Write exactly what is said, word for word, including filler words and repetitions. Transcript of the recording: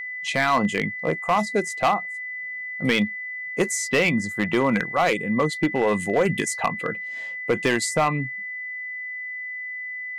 challenging. Like, CrossFit's tough. I mean, it stings if you're doing it right, and most people avoid discomfort. But there's some